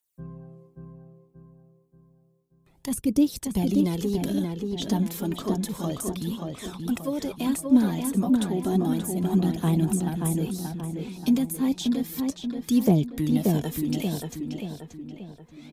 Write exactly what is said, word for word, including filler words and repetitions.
Das Gedicht das Berliner, Gedicht Liebe, Berliner Liebe stammt von Kurt Tucholsky und wurde erstmals im Oktober neunzehnhunderteinundzwanzig in der Zeitschrift Die Weltbühne veröffentlicht.